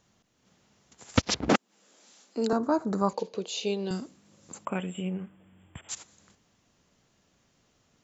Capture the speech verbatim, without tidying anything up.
добавь два капучино в корзину